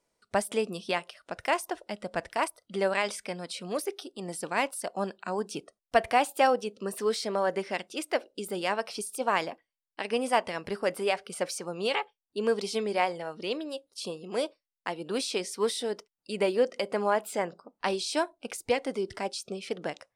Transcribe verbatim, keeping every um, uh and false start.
Последних ярких подкастов – это подкаст для Уральской ночи музыки, и называется он «Аудит». В подкасте «Аудит» мы слушаем молодых артистов и заявок фестиваля. Организаторам приходят заявки со всего мира, и мы в режиме реального времени, точнее не мы, а ведущие слушают и дают этому оценку. А еще эксперты дают качественный фидбэк.